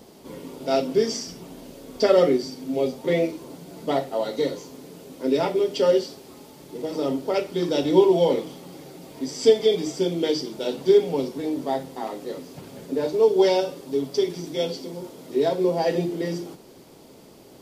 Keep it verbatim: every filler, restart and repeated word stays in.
that these terrorists must bring back our girls. And they have no choice, because I'm quite pleased that the whole world is singing the same message, that they must bring back our girls. And there's nowhere they will take these girls to. They have no hiding place.